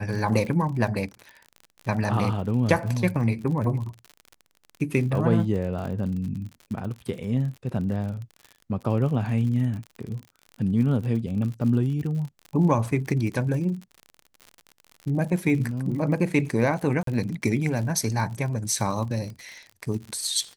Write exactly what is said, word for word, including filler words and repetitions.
làm đẹp đúng không? Làm đẹp, làm làm đẹp, Ờ đúng rồi, chắc đúng rồi. chắc làm đẹp, đúng rồi đúng rồi. Cái phim Đã đó quay đó. về lại thành bả lúc trẻ á, cái thành ra mà coi rất là hay nha, kiểu hình như nó là theo dạng năm tâm lý đúng không? Đúng rồi, phim kinh dị tâm lý. Mấy cái phim Nó mấy, mấy cái phim kiểu đó tôi rất là đỉnh, kiểu như là nó sẽ làm cho mình sợ về kiểu